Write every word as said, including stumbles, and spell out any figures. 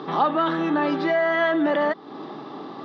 أباخي نيجمر